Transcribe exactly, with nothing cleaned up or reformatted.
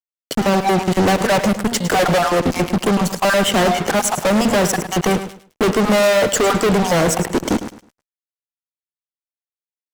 लग रहा था कुछ गड़बड़ हो रही है, क्योंकि मुस्तफा शायद इतना सफर नहीं कर सकते थे, लेकिन मैं छोड़ के भी नहीं आ सकती थी।